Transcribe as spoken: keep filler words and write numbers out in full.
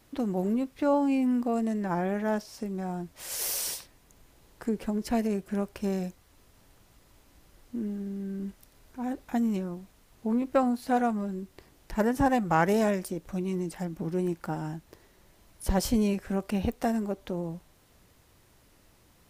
또 목류병인 거는 알았으면 그 경찰이 그렇게 음 아, 아니요. 목류병 사람은 다른 사람이 말해야 알지 본인은 잘 모르니까 자신이 그렇게 했다는 것도